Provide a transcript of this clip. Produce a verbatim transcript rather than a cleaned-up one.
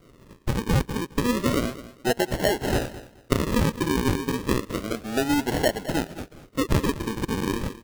With its name, Louis the seventeenth.